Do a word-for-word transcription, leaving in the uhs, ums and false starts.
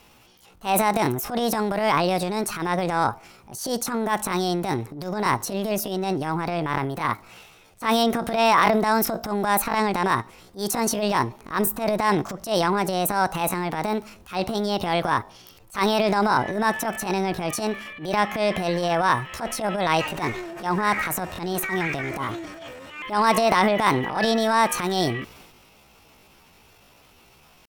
대사 등 소리 정보를 알려주는 자막을 넣어 시청각 장애인 등 누구나 즐길 수 있는 영화를 말합니다. 장애인 커플의 아름다운 소통과 사랑을 담아 이천십일 년 암스테르담 국제영화제에서 대상을 받은 달팽이의 별과 장애를 넘어 음악적 재능을 펼친 미라클 벨리에와 터치 오브 라이트 등 영화 다섯 편이 상영됩니다. 영화제 나흘간 어린이와 장애인,